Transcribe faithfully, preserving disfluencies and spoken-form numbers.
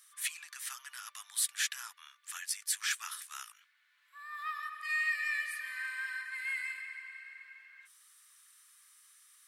Viele Gefangene aber mussten sterben, weil sie zu schwach waren.